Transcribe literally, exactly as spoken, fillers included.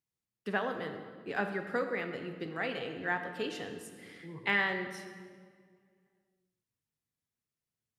development of your program that you've been writing, your applications. Mm. And